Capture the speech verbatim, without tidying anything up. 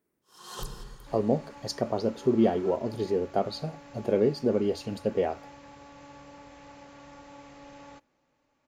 El moc és capaç d'absorbir aigua o deshidratar-se a través de variacions de pH.